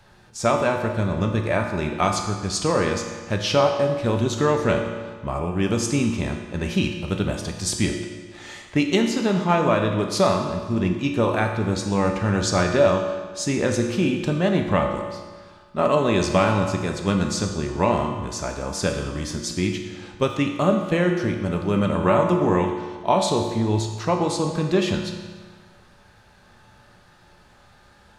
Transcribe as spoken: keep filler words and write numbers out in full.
South African Olympic athlete Oscar Pistorius had shot and killed his girlfriend, model Reeva Steenkamp, in the heat of a domestic dispute. The incident highlighted what some, including eco-activist Laura Turner Seidel, see as a key to many problems. Not only is violence against women simply wrong, Miz Seidel said in a recent speech, but the unfair treatment of women around the world also fuels troublesome conditions.